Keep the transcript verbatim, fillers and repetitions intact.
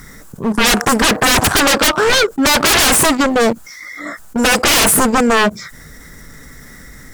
बहुत ही घटिया था। मेरे को मेरे को हंसी भी नहीं मेरे को हंसी भी नहीं